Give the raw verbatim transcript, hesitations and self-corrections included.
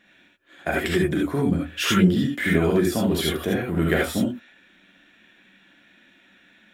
Avec l'aide de Côme, Schwingy put alors redescendre sur Terre où le garçon,